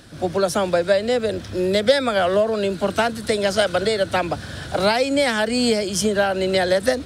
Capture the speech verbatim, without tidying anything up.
População Bye-Bye nebe nebe maga lorong importante tenga sa bandeira tamba. Raine hari isin rani ni aleten